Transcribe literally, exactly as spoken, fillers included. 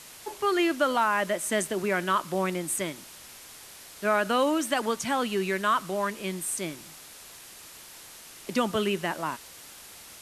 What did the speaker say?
Don't believe the lie that says that we are not born in sin. There are those that will tell you you're not born in sin. I don't believe that lie.